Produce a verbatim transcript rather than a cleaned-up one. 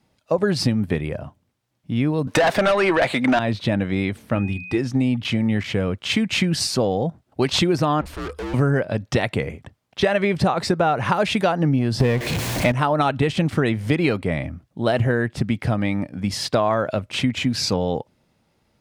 Over Zoom video, you will definitely recognize Genevieve from the Disney Junior show Choo Choo Soul, which she was on for over a decade. Genevieve talks about how she got into music and how an audition for a video game led her to becoming the star of Choo Choo Soul.